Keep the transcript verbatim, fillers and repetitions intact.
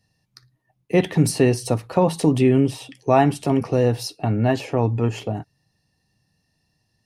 It consists of coastal dunes, limestone cliffs and natural bushland.